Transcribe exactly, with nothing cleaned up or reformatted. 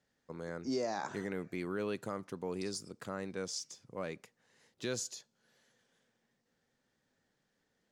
Oh, man. Yeah. You're going to be really comfortable. He is the kindest. Like, just...